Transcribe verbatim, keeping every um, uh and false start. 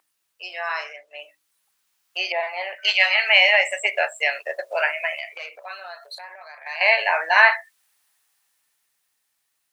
Y yo, ay, Dios mío. Y yo en el, y yo en el medio de esa situación, que te podrás imaginar. Y ahí fue cuando entonces lo agarré a él, a hablar.